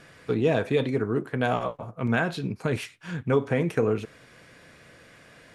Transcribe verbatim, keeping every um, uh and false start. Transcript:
But yeah, if you had to get a root canal, imagine like no painkillers